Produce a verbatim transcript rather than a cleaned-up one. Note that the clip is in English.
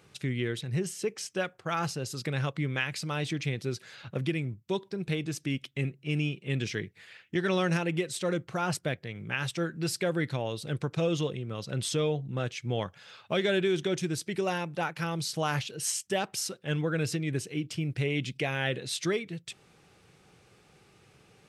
few years, and his six-step process is going to help you maximize your chances of getting booked and paid to speak in any industry. You're going to learn how to get started prospecting, master discovery calls and proposal emails, and so much more. All you got to do is go to the speaker lab dot com slash steps, and we're going to send you this eighteen page guide straight to